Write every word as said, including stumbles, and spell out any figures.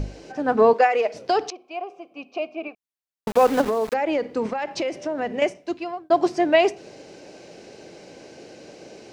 на България. сто четиридесет и четири свободна България, това честваме днес. Тук има много семейства.